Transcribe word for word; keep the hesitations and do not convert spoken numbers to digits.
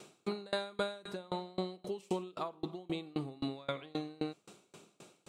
ما تنقص الأرض منهم